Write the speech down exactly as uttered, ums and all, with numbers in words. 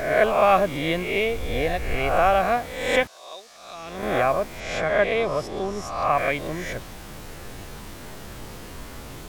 कल्पाः दीयन्ते येन क्रेतारः यावत् शकटे वस्तूनि स्थापयितुं शक्नुते।